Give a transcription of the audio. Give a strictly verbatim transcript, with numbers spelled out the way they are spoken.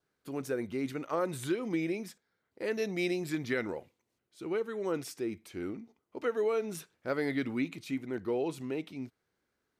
influence that engagement on Zoom meetings and in meetings in general. So everyone stay tuned. Hope everyone's having a good week, achieving their goals, making